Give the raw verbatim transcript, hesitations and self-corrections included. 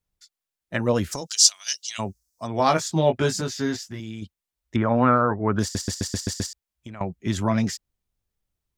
and really focus on it. You know, a lot of small businesses, the the owner or this, you know, is running